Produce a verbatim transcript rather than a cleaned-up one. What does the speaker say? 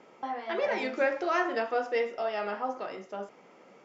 I mean like you could have told us in the first place oh ya my house got install